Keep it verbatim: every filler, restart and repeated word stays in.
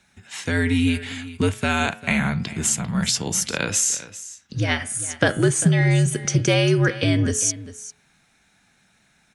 thirty, Litha, and the summer solstice. Yes, but listeners, today we're in the